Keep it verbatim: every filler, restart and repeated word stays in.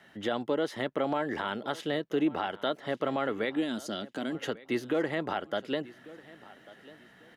ज्यांपरस हें प्रमाण ल्हान आसलें तरी भारतांत हें प्रमाण वेगळें आसा कारण छत्तीसगढ हें भारतांतलें